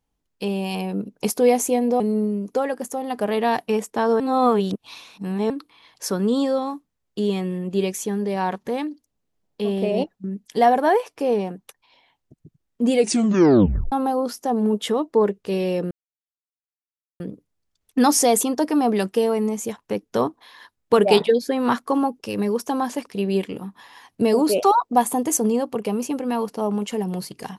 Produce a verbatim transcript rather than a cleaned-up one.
Em, estoy haciendo, en todo lo que estoy en la carrera he estado en no, y en sonido y en dirección de arte. Ok. Eh, la verdad es que dirección de no me gusta mucho porque, no sé, siento que me bloqueo en ese aspecto porque Ya. yo soy más como que me gusta más escribirlo. Me Ok. gustó bastante sonido porque a mí siempre me ha gustado mucho la música.